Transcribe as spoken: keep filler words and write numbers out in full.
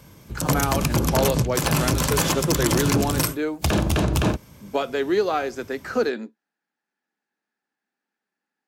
come out and call us white supremacists. That's what they really wanted to do. But they realized that they couldn't